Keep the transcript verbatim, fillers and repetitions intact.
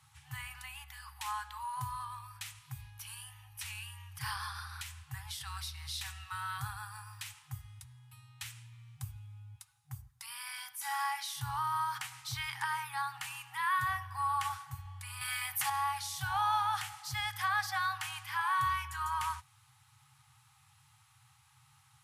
美丽的花朵，听听它能说些什么。别再说是爱让你难过，别再说是他伤你太多。